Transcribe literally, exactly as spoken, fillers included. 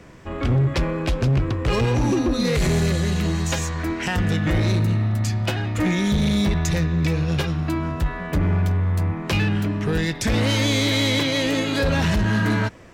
Oh yes, I'm the great pretender. Pretend that I